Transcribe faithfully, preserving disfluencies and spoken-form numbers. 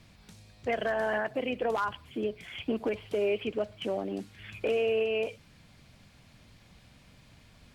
per, per ritrovarsi in queste situazioni. E